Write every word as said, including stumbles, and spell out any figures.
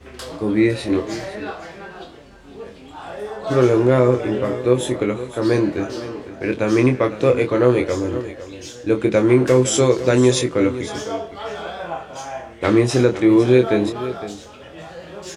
COVID diecinueve prolongado impactó psicológicamente, pero también impactó económicamente, lo que también causó daño psicológico. También se le atribuye tensión